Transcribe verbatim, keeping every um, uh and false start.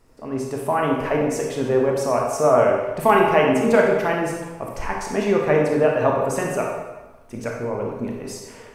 on this defining cadence section of their website. So, defining cadence, interactive trainers of tax measure your cadence without the help of a sensor. That's exactly why we're looking at this.